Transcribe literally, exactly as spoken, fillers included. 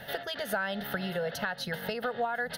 specifically designed for you to attach your favorite water